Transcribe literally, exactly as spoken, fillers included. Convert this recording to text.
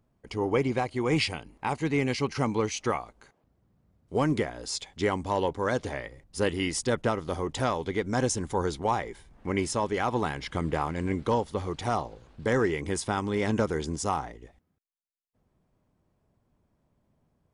to await evacuation after the initial trembler struck. One guest, Giampaolo Parete, said he stepped out of the hotel to get medicine for his wife when he saw the avalanche come down and engulf the hotel, burying his family and others inside.